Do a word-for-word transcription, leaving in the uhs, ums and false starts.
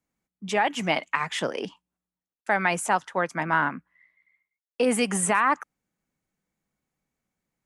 judgment, actually, from myself towards my mom is exactly